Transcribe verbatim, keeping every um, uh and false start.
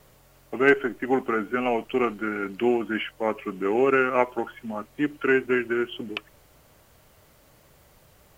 avea efectivul prezent la o tură de douăzeci și patru de ore, aproximativ treizeci de subofițeri.